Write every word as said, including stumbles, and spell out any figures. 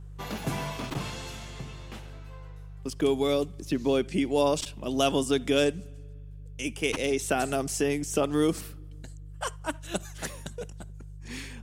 What's good, world? It's your boy Pete Walsh. My levels are good, a k a. Sanam Singh, Sunroof.